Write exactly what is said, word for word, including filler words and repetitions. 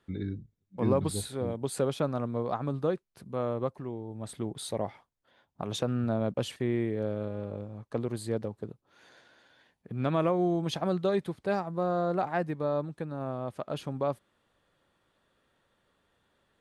ايه والله بالظبط بص كده؟ بص يا باشا، انا لما ببقى عامل دايت ب- باكله مسلوق الصراحه، علشان ما يبقاش فيه آه، كالوريز زياده وكده. انما لو مش عامل دايت وبتاع ب... لا عادي بقى، ممكن افقشهم بقى